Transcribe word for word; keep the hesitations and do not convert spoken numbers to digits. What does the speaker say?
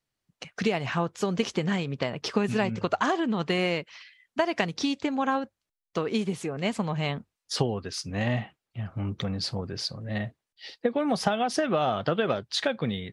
クリアに発音できてないみたいな、聞こえづらいってことあるので、うん、誰かに聞いてもらうといいですよね、その辺。そうですね。いや、本当にそうですよね。で、これも探せば、例えば近くに